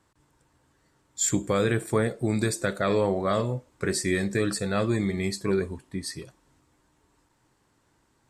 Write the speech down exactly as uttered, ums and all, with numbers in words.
Su padre fue un destacado abogado, presidente del Senado y ministro de Justicia.